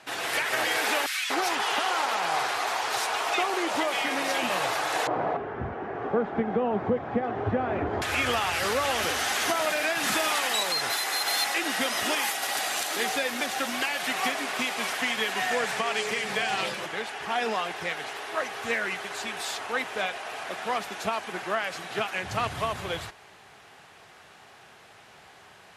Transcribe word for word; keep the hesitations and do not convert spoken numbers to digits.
Stony Brook in the end. First and goal, quick count, Giants. Eli rolling it, throwing it end zone. Incomplete. They say Mister Magic didn't keep his feet in before his body came down. There's pylon cameras right there. You can see him scrape that across the top of the grass, and, John, and Tom Coughlin is